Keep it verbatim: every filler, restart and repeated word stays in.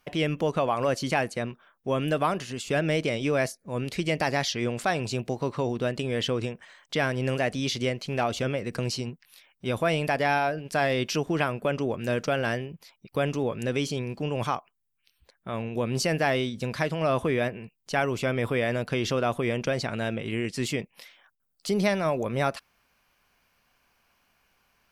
I P M 播客网络旗下的节目，我们的网址是选美点 U S， 我们推荐大家使用泛用型播客客户端订阅收听，这样您能在第一时间听到选美的更新。也欢迎大家在知乎上关注我们的专栏，关注我们的微信公众号。嗯，我们现在已经开通了会员，加入选美会员呢，可以收到会员专享的每日资讯。今天呢，我们要